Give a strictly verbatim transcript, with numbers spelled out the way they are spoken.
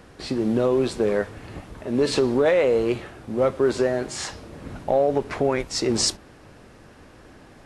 See the nose there. And this array represents all the points in space.